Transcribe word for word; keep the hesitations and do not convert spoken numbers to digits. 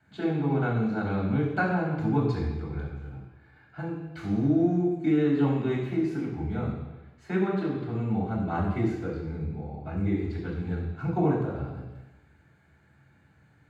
첫째 행동을 하는 사람을 따라한 두 번째 행동을 하는 사람. 한 두 개 정도의 케이스를 보면 세 번째부터는 뭐 한 만 케이스까지는 뭐 만 개의 개체까지는 한꺼번에 따라하는.